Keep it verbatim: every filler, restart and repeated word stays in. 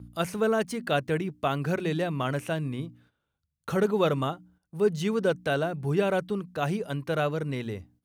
अस्वलाची कातडी पांघरलेल्या माणसांनी खड्गवर्मा व जीवदत्ताला भुयारातून काही अंतरावर नेले.